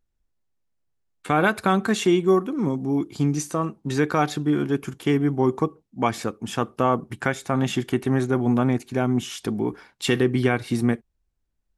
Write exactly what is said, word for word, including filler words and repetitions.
Ferhat kanka şeyi gördün mü? Bu Hindistan bize karşı bir öyle Türkiye'ye bir boykot başlatmış. Hatta birkaç tane şirketimiz de bundan etkilenmiş işte bu Çelebi yer hizmet.